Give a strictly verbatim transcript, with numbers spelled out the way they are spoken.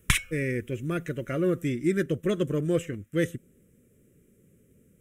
ε, το ΣΜΑΚ και το καλό ότι είναι το πρώτο promotion που έχει